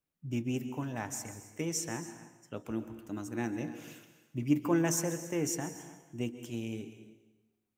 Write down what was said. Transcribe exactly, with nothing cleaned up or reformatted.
vivir con la certeza, se lo pone un poquito más grande, vivir con la certeza de que